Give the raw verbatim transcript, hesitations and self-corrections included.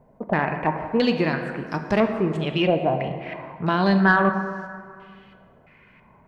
Oltár, tak filigransky a precízne vyrezaný, má len málo